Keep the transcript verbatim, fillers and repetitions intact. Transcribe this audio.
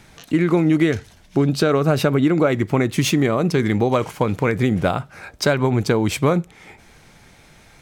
일공육일 문자로 다시 한번 이름과 아이디 보내주시면 저희들이 모바일 쿠폰 보내드립니다. 짧은 문자 오십 원,